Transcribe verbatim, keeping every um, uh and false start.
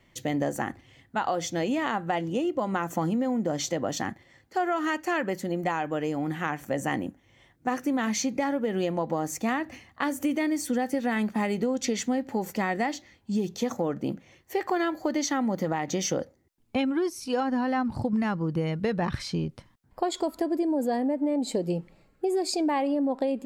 بندازن و آشنایی اولیه‌ای با مفاهیم اون داشته باشن تا راحت‌تر بتونیم درباره اون حرف بزنیم. وقتی مهشید در رو به روی ما باز کرد، از دیدن صورت رنگ پریده و چشمای پف کردش یکه خوردیم. فکر کنم خودش هم متوجه شد. امروز زیاد حالم خوب نبوده، ببخشید. کاش گفته بودیم مزاحمت نمی‌شدیم. میذاشتیم برای موقع